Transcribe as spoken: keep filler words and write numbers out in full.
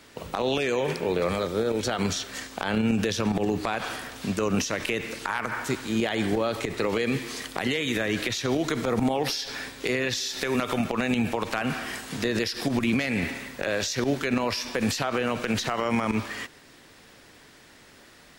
El Leo, el Leonard dels Ams, han desenvolupat doncs, aquest art i aigua que trobem a Lleida i que segur que per molts és, té una component important de descobriment. Eh, segur que no es pensava, no pensàvem en